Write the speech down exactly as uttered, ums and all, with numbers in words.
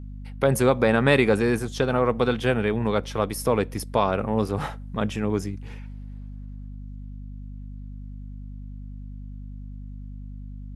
Penso, vabbè, in America se succede una roba del genere, uno caccia la pistola e ti spara, non lo so, immagino così.